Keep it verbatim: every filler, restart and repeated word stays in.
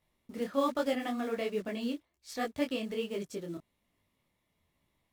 ഗൃഹോപകരണങ്ങളുടെ വിപണിയിൽ ശ്രദ്ധ കേന്ദ്രീകരിച്ചിരുന്നു